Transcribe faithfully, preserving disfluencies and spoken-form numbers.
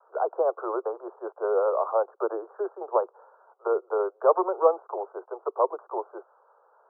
I can't prove it, maybe it's just a, a hunch, but it sure seems like the, the government-run school systems, the public school systems,